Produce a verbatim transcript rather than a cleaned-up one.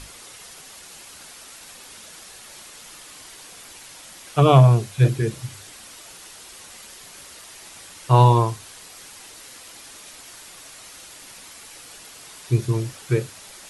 哦，对对。哦。轻松，对。